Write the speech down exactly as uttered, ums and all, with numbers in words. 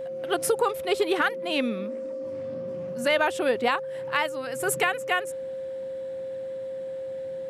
ihre Zukunft nicht in die Hand nehmen. Selber schuld, ja? Also es ist ganz, ganz